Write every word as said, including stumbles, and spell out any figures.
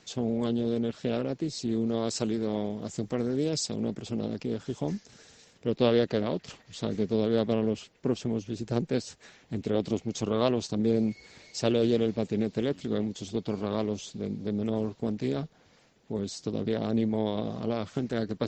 son un año de energía gratis y uno ha salido hace un par de días a una persona de aquí de Gijón, pero todavía queda otro. O sea que todavía para los próximos visitantes, entre otros muchos regalos, también sale ayer el patinete eléctrico, hay muchos otros regalos de, de menor cuantía, pues todavía animo a, a la gente a que pase